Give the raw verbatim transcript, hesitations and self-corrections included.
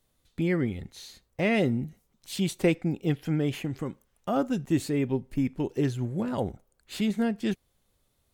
experience. And she's taking information from other disabled people as well. She's not just